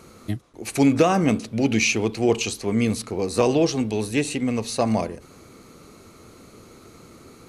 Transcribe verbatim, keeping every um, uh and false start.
Фундамент будущего творчества Минского заложен был здесь, именно в Самаре.